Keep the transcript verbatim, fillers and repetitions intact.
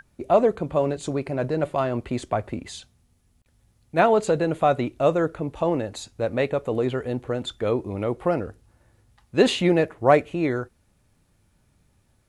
the other components so we can identify them piece by piece. Now let's identify the other components that make up the Laser Imprints Go Uno printer. This unit right here